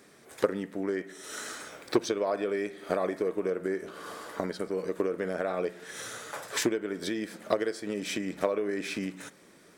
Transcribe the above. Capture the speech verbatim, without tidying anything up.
V první půli to předváděli, hráli to jako derby a my jsme to jako derby nehráli. Všude byli dřív, agresivnější, hladovější.